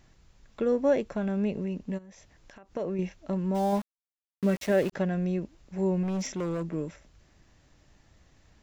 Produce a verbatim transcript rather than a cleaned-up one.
Global economic weakness coupled with a more mature economy would mean slower growth.